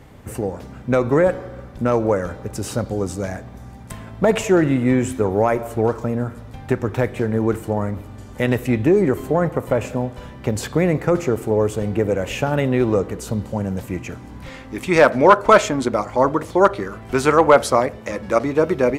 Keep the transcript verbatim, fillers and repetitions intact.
floor. No grit, no wear. It's as simple as that. Make sure you use the right floor cleaner to protect your new wood flooring. And if you do, your flooring professional can screen and coat your floors and give it a shiny new look at some point in the future. If you have more questions about hardwood floor care, visit our website at w w w